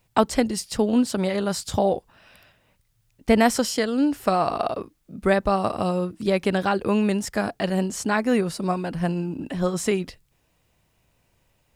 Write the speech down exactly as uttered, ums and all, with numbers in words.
autentisk tone, som jeg ellers tror, den er så sjælden for rapper og ja, generelt unge mennesker, at han snakkede jo som om, at han havde set